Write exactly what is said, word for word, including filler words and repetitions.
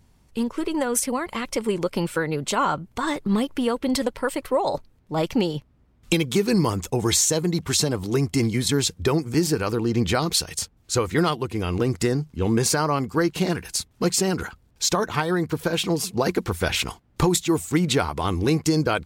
including those who aren't actively looking for a new job, but might be open to the perfect role, like me. In a given month, over seventy percent of LinkedIn users don't visit other leading job sites. So if you're not looking on LinkedIn, you'll miss out on great candidates, like Sandra. Start hiring professionals like a professional. Post your free job on linkedin dot